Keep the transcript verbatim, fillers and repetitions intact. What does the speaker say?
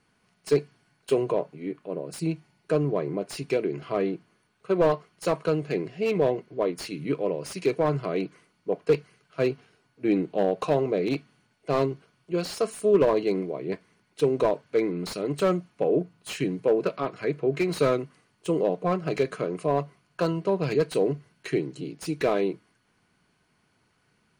即中國與俄羅斯更為密切嘅聯繫。佢話習近平希望維持與俄羅斯嘅關係，目的係聯俄抗美。但約瑟夫內認為啊，中國並唔想將寶全部都壓喺普京上，中俄關係嘅強化更多嘅係一種權宜之計。